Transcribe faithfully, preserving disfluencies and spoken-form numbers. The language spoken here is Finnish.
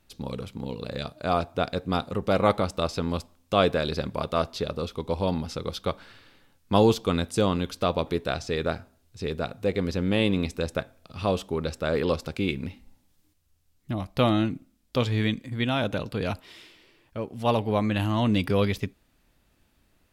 muodossa mulle. Ja, ja että, että mä rupean rakastaa semmoista taiteellisempaa touchia tuossa koko hommassa, koska mä uskon, että se on yksi tapa pitää siitä, siitä tekemisen meiningistä ja sitä hauskuudesta ja ilosta kiinni. Joo, tuo on tosi hyvin, hyvin ajateltu, ja valokuvaaminenhan on niin oikeasti